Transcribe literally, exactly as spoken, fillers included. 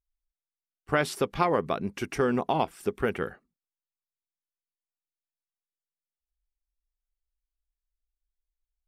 Press the power button to turn off the printer.